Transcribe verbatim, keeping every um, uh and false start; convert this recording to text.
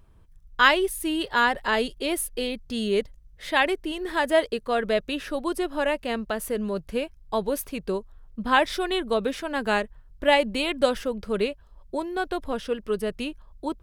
আইসিআরআইএসএটির সাড়ে তিন হাজার একরব্যাপী সবুজে ভরা ক্যাম্পাসের মধ্যে অবস্থিত ভার্শনির গবেষণাগার প্রায় দেড় দশক ধরে উন্নত ফসল প্রজাতি উৎপাদন করে আসছে।